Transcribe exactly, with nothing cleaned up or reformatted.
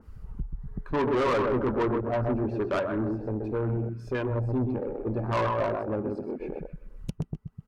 Cloguilla took aboard the passenger survivors and towed San Jacinto into Halifax, Nova Scotia.